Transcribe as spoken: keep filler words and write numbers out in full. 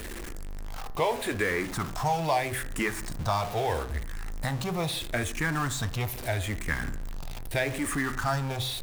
Go today to pro life gift dot org and give us as generous a gift as you can. Thank you for your kindness.